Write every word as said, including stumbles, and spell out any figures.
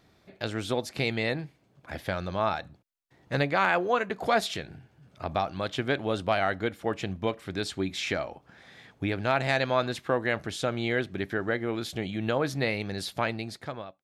As results came in, I found them odd. And a guy I wanted to question about much of it was by our good fortune booked for this week's show. We have not had him on this program for some years, but if you're a regular listener, you know his name and his findings come up.